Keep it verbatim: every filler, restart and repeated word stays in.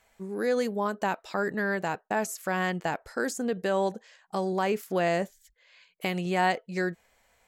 really want that partner, that best friend, that person to build a life with, and yet you're